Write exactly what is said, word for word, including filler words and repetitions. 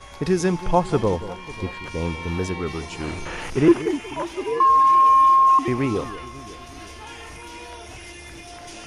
"It is impossible," exclaimed the miserable Jew. "It is impossible. Be real."